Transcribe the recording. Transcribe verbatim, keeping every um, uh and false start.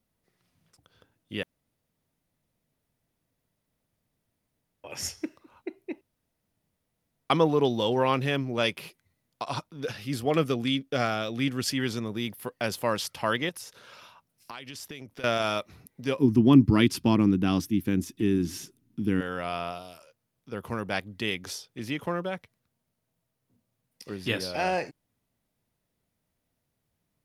Yeah. I'm a little lower on him. Like, uh, he's one of the lead uh, lead receivers in the league for as far as targets. I just think the the the one bright spot on the Dallas defense is their uh, their cornerback Diggs. Is he a cornerback? Or is yes. He, uh... Uh,